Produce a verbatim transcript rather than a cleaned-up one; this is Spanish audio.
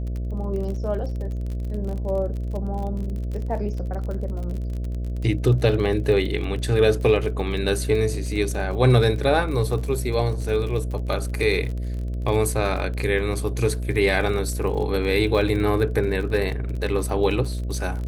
como viven solos, pues es mejor como estar listo para cualquier momento. Sí, totalmente, oye, muchas gracias por las recomendaciones y sí, o sea, bueno, de entrada nosotros sí vamos a ser de los papás que vamos a querer nosotros criar a nuestro bebé igual y no depender de, de los abuelos, o sea,